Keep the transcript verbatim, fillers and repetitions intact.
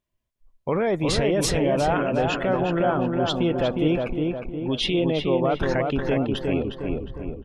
Horregatik saiatzen gara dauzkagun lan guztietatik gutxieneko bat jakiten guztiok.